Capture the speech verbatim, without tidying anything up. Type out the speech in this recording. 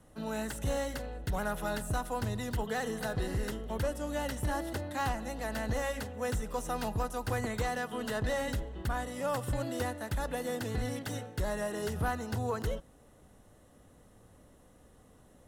Mweske mwana falsafo medimpo gari za bei. Mobeto gari safi kaya nenga na nei. Wezi kosa mokoto kwenye gari vunja bei. Mario fundi hata kabla ya miliki. Gari ya Rayvanny nguo nye